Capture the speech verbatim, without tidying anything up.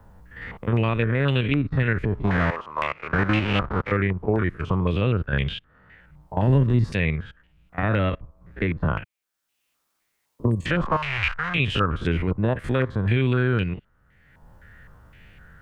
And while they may only be ten or fifteen dollars a month, or maybe even up for thirty and forty for some of those other things, all of these things add up big time. Just on streaming services with Netflix and Hulu and